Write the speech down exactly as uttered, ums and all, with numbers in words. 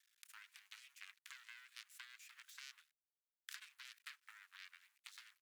find in danger, tuna and fall shark salmon. Cutting back outdoor rabbiting is a